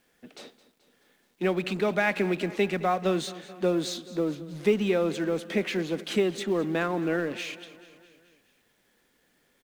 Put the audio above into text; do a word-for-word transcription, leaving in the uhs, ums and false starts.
You know, we can go back and we can think about those, those, those videos or those pictures of kids who are malnourished.